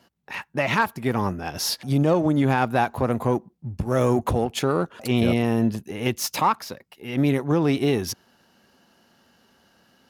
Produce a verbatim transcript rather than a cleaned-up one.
they have to get on this. You know, when you have that quote unquote bro culture, and yep. it's toxic. I mean, it really is.